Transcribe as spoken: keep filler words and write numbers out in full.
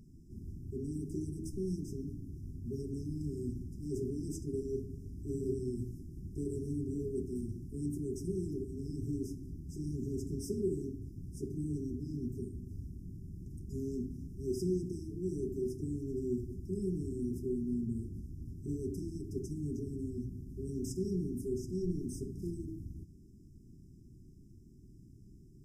Dominican expansion, but now, as of yesterday, he uh, did an interview with the Greenfield Trail, and now he's saying he's considering supporting Obamacare. And I say it that way because during the primary for a moment, he attacked Attorney General Ron Steinman for Steinman's support